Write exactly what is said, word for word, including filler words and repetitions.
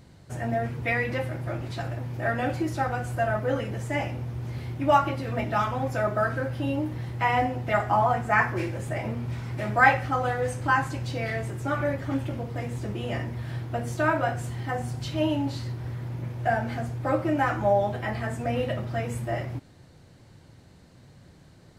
And they're very different from each other. There are no two Starbucks that are really the same. You walk into a McDonald's or a Burger King and they're all exactly the same. They're bright colors, plastic chairs. It's not a very comfortable place to be in. But Starbucks has changed, um, has broken that mold and has made a place that